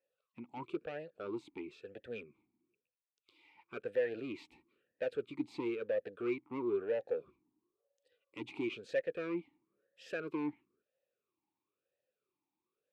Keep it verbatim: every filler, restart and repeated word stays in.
and occupying all the space in between. At the very least, that's what you could say about the great Raul Roco, Education Secretary, Senator,